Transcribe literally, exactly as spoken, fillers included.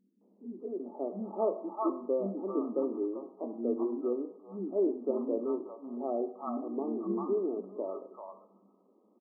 Perhaps how it is there understanding of the region is the unique type among indigenous scholars.